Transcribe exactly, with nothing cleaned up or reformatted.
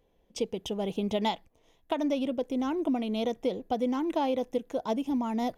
சிகிச்சை பெற்று வருகின்றனர். கடந்த இருபத்தி நான்கு மணி நேரத்தில் பதினான்காயிரத்திற்கு அதிகமான